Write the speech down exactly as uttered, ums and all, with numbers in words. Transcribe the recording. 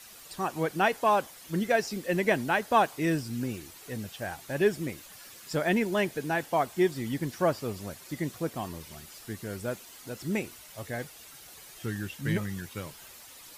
time, what Nightbot, when you guys see, and again, Nightbot is me in the chat. That is me. So any link that Nightbot gives you, you can trust those links. You can click on those links because that, that's me, okay? So you're spamming no, yourself.